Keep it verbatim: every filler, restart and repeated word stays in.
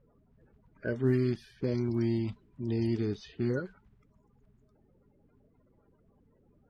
Everything we need is here.